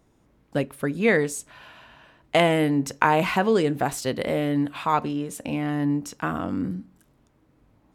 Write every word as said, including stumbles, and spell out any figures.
like for years. And I heavily invested in hobbies and, um,